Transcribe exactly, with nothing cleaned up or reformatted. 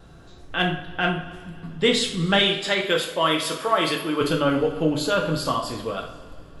And, and this may take us by surprise if we were to know what Paul's circumstances were.